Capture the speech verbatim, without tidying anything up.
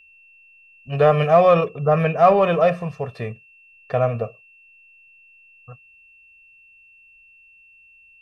ده من اول ده من اول الايفون اربعتاشر الكلام ده.